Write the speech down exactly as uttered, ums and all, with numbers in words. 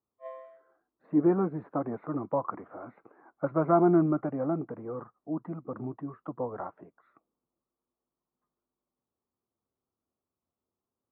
Si bé les històries són apòcrifes, es basaven en material anterior útil per motius topogràfics.